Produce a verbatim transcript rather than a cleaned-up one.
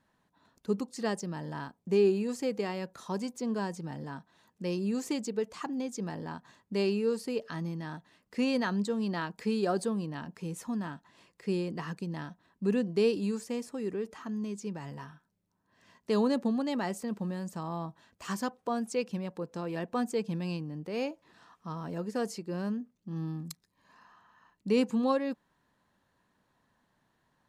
도둑질하지 말라. 내 이웃에 대하여 거짓 증거하지 말라. 내 이웃의 집을 탐내지 말라. 내 이웃의 아내나 그의 남종이나 그의 여종이나 그의 소나 그의 낙이나 무릇 내 이웃의 소유를 탐내지 말라. 네, 오늘 본문의 말씀을 보면서 다섯 번째 계명부터 열 번째 계명에 있는데 어, 여기서 지금 음, 내 부모를